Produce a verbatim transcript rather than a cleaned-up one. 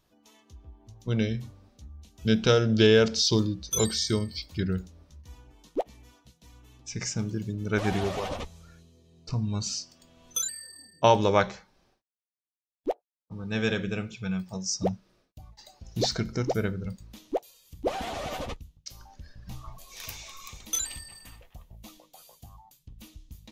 Bu ne? Metal Weird Solid aksiyon figürü. seksen bir bin lira veriyor bana. Utanmaz. Abla bak. Ama ne verebilirim ki ben en fazla sana? yüz kırk dört verebilirim.